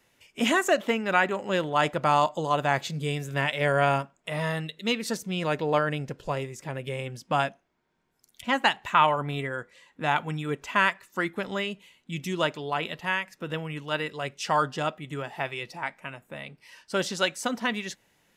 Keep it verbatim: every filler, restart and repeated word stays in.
It has that thing that I don't really like about a lot of action games in that era, and maybe it's just me like learning to play these kind of games, but it has that power meter that when you attack frequently, you do like light attacks, but then when you let it like charge up, you do a heavy attack kind of thing. So it's just like sometimes you just